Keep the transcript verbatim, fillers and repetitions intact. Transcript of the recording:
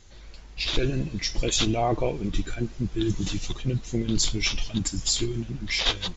Stellen entsprechen Lager und die Kanten bilden die Verknüpfungen zwischen Transitionen und Stellen.